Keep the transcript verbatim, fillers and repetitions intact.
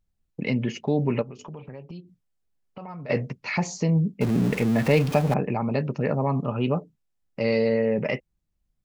الاندوسكوب واللابروسكوب والحاجات دي طبعا بقت بتحسن ال- النتائج بتاعت الع- العمليات بطريقه طبعا رهيبه. آه، بقت